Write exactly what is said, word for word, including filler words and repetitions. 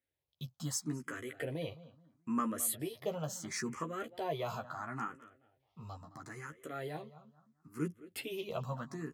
इत्यस्मिन् कार्यक्रमे मम स्वीकरणस्य शुभवार्तायाः कारणात् मम पदयात्रायां वृद्धिः अभवत्।